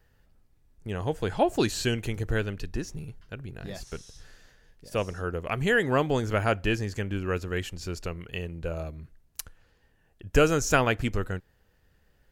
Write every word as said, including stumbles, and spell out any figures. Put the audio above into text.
you know, hopefully, hopefully soon can compare them to Disney. That'd be nice. Yes. But yes. Still haven't heard of. I'm hearing rumblings about how Disney's going to do the reservation system, and um, it doesn't sound like people are going.